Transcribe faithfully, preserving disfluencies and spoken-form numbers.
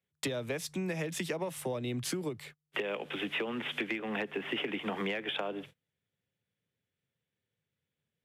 Der Westen hält sich aber vornehm zurück. Der Oppositionsbewegung hätte es sicherlich noch mehr geschadet,